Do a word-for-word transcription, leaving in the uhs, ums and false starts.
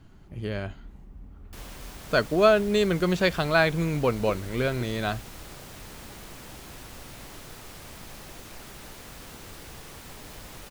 เฮียแต่กูว่านี่มันก็ไม่ใช่ครั้งแรกที่มึงบ่นๆถึงเรื่องนี้นะ